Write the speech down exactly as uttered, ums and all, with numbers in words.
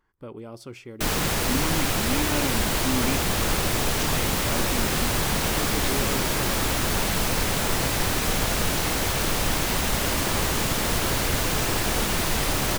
but we also shared it.